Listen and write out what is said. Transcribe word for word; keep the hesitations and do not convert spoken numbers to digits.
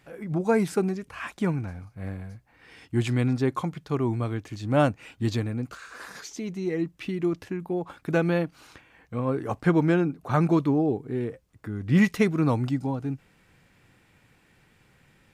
뭐가 있었는지 다 기억나요. 예. 요즘에는 이제 컴퓨터로 음악을 틀지만 예전에는 다 씨디, 엘피로 틀고 그다음에 어, 옆에 보면 광고도 예, 그 릴 테이프로 넘기고 하던